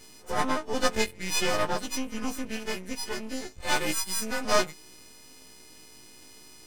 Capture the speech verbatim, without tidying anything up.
Ama o da pek bir işe yaramadı çünkü nasıl bir rengi kendi etkisinden daha